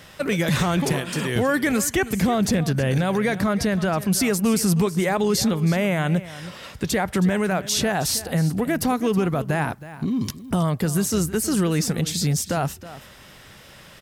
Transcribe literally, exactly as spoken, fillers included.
We got content to do. We're going to skip the content today. Now, we got content uh, from C S Lewis's book, The Abolition of Man, the chapter Men Without Chest, and we're going to talk a little bit about that, because mm. uh, this is this is really some interesting stuff.